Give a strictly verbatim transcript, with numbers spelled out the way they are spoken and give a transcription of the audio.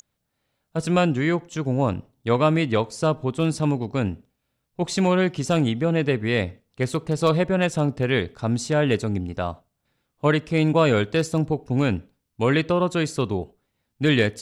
하지만 뉴욕주 공원 여가 및 역사 보존 사무국은 혹시 모를 기상 이변에 대비해 계속해서 해변의 상태를 감시할 예정입니다. 허리케인과 열대성 폭풍은 멀리 떨어져 있어도 늘 예측